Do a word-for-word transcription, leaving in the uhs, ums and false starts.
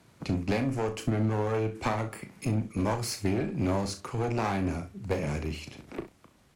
den Glenwood Memorial Park in Mooresville, North Carolina, beerdigt.